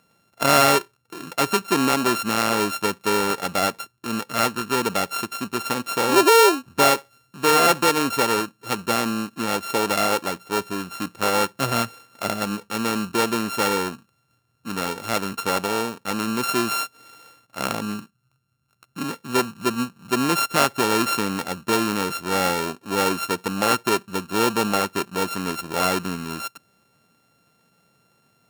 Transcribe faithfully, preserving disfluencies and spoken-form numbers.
Uh, I think the numbers now is that they're about, in aggregate, about sixty percent sold. Mm-hmm. But there are buildings that are, have done, you know, sold out, like four thirty-two Park. Uh-huh. Um, and then buildings that are, you know, having trouble. I mean, this is, um, the, the, the miscalculation of Billionaires Row was that the market, the global market wasn't as widening as